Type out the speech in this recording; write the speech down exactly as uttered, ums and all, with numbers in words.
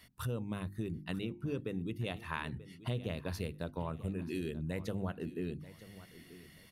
เพิ่มมากขึ้นอันนี้เพื่อเป็นวิทยาทานให้แก่เกษตรกรคนอื่นๆในจังหวัดอื่นๆ